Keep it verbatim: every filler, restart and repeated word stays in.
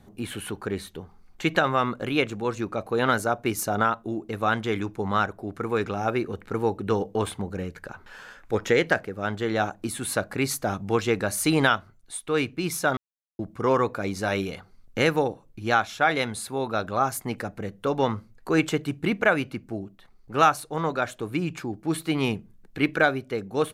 Isusu Kristu. Čitam vam riječ Božju kako je ona zapisana u Evanđelju po Marku u prvoj glavi od prvog do osmog retka. Početak Evanđelja Isusa Krista, Božjega Sina, stoji pisan u proroka Izaije. Evo, ja šaljem svoga glasnika pred tobom, koji će ti pripraviti put. Glas onoga što viču u pustinji, pripravite Gospodu